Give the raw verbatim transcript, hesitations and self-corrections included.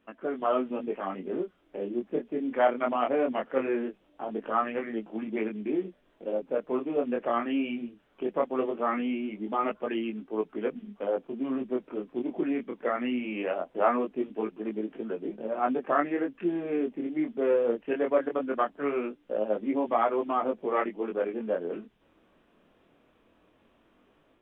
மக்கள் மலர்ந்து வந்த காணிகள். யுத்தத்தின் காரணமாக மக்கள் அந்த காணிகளில் குடிபெயர்ந்து தற்பொழுது அந்த காணி கேப்பாப்புலவு காணி விமானப்படையின் பொறுப்பிலும் புதுக்குடியிருப்பு புதுக்குடியிருப்பு காணி ராணுவத்தின் பொறுப்பிலும் இருக்கின்றது. அந்த காணிகளுக்கு திரும்பி செல்ல வேண்டும் என்ற மக்கள் மிகவும் ஆர்வமாக போராடி கொண்டு வருகின்றார்கள்.